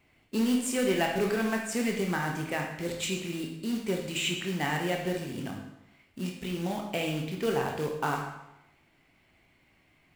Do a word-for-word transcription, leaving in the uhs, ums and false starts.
Inizio della programmazione tematica per cicli interdisciplinari a Berlino. Il primo è intitolato A.